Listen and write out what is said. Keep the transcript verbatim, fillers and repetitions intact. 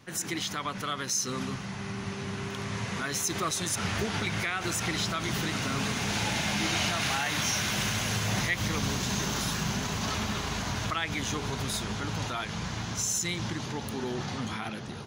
que ele estava atravessando, as situações complicadas que ele estava enfrentando, ele jamais reclamou de Deus, praguejou contra o Senhor. Pelo contrário, sempre procurou honrar a Deus.